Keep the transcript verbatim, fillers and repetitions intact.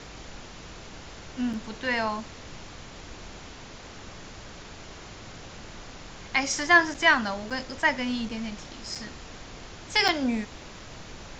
嗯，不对哦。哎，实际上是这样的，我跟再给你一点点提示，这个女